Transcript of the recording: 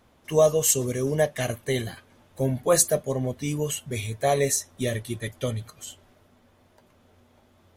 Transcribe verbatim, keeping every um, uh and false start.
Situado sobre una cartela compuesta por motivos vegetales y arquitectónicos.